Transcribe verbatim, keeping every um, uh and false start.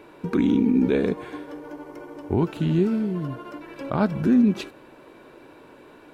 prinde. Ochii ei adânci